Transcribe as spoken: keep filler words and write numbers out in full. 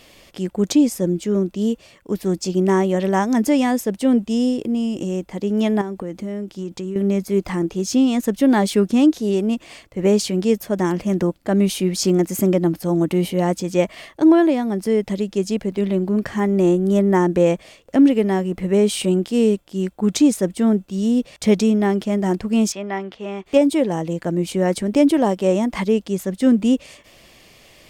ki kuti samjung di uzu jigna yorla nganzo ya sabjung di ni e tharingen na gwe thön ki de ne zu thang the chin sabjung na shu khen ki ni bebe shungi chodan len do kam shu sing nga seng nam zong de shu ya che je ngwe le yang nganzo thari ge ji phe du len gun khan ne nyen na be amrika na gi bebe shungi ki kuti sabjung di thadi nang khen dan thugen shin nang khen dian ju la le kam shu ya chung dian ju la ge yang thari ki sabjung di